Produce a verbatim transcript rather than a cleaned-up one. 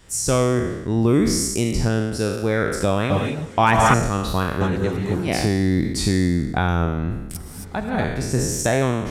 so loose in terms of where it's going. I sometimes find it really difficult yeah. to to um I don't know just to stay on